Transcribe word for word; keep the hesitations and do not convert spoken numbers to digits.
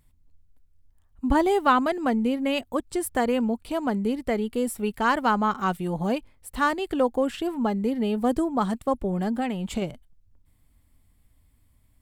ભલે વામન મંદિરને ઉચ્ચ સ્તરે મુખ્ય મંદિર તરીકે સ્વીકારવામાં આવ્યું હોય, સ્થાનિક લોકો શિવ મંદિરને વધુ મહત્ત્વપૂર્ણ ગણે છે.